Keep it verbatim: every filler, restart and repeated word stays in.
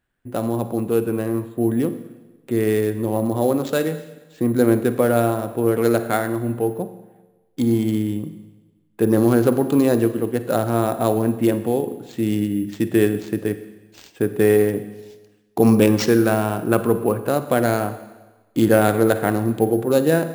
estamos a punto de tener en julio, que nos vamos a Buenos Aires simplemente para poder relajarnos un poco y tenemos esa oportunidad. Yo creo que estás a, a buen tiempo si, si te, si te, se te convence la, la propuesta para ir a relajarnos un poco por allá